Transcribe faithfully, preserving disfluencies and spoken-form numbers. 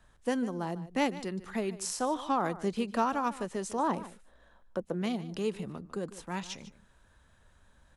Then the lad begged and prayed so hard that he got off with his life, but the man gave him a good thrashing.